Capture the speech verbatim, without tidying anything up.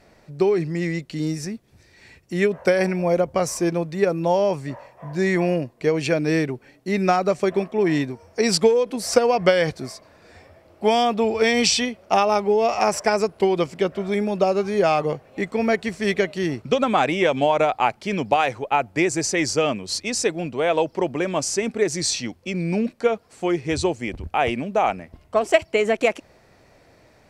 dois mil e quinze e o término era para ser no dia nove de um, que é o janeiro, e nada foi concluído. Esgotos, céu abertos. Quando enche a lagoa, as casas todas, fica tudo inundada de água. E como é que fica aqui? Dona Maria mora aqui no bairro há dezesseis anos e, segundo ela, o problema sempre existiu e nunca foi resolvido. Aí não dá, né? Com certeza que aqui